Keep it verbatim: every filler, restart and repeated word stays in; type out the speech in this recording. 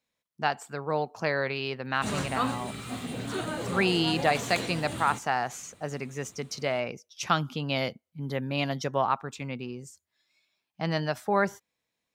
That's the role clarity, the mapping it out. Three, dissecting the process as it existed today, chunking it into manageable opportunities. And then the fourth